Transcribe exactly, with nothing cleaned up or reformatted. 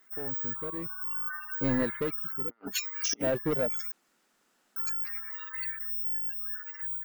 con sensores en el pecho derecho. A ver si rápido.